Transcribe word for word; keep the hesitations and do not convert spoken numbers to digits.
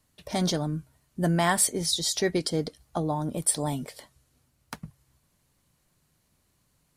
Pendulum: the mass is distributed along its length.